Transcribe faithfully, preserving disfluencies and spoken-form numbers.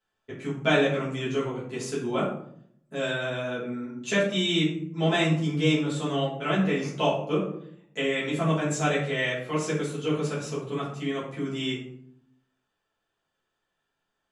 E più belle per un videogioco che PS2. Ehm, certi momenti in game sono veramente il top e mi fanno pensare che forse questo gioco se avesse avuto un attimino più di